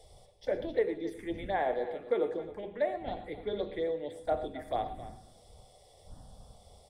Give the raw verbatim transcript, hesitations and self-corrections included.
Cioè tu devi discriminare tra quello che è un problema e quello che è uno stato di fatto.